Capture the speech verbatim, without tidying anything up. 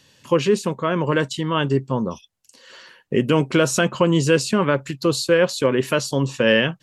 Les projets sont quand même relativement indépendants. Et donc, la synchronisation va plutôt se faire sur les façons de faire,